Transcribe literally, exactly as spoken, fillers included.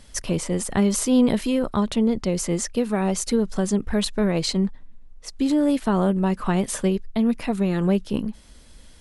cases, I have seen a few alternate doses give rise to a pleasant perspiration, speedily followed by quiet sleep and recovery on waking.